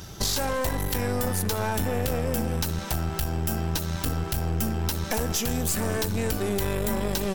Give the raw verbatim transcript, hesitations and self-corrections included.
Shine fills my head, and dreams hang in the air.